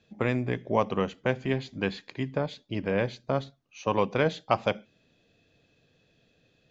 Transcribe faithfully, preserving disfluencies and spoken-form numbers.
Comprende cuatro especies descritas y de estas, sólo tres aceptadas.